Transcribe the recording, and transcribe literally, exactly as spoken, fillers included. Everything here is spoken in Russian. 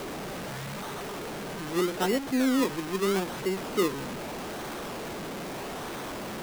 Великолепный век, девяностые серии.